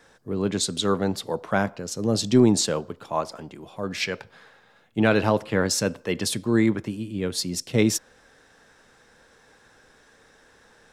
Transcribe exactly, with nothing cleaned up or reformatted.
religious observance or practice unless doing so would cause undue hardship. United Healthcare has said that they disagree with the E E O C's case.